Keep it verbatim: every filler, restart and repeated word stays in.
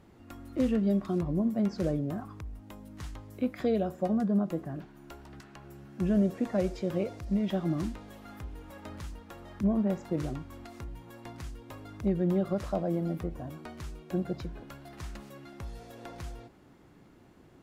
Et je viens prendre mon pinceau liner et créer la forme de ma pétale. Je n'ai plus qu'à étirer légèrement mon V S P blanc et venir retravailler mes pétales un petit peu.